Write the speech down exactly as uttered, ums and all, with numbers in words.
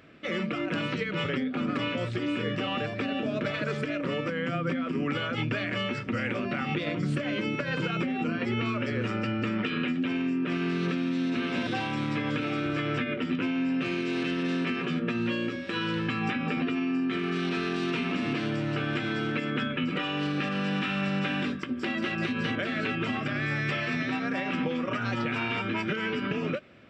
Para siempre, amos y señores, el poder se rodea de adulantes, pero también se infesta de traidores. El poder emborracha, el poder